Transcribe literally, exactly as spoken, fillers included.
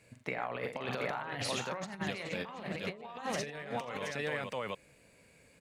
prosenttia oli, oli tuota äänestysprosenttia. Se ei ole ihan toivottu.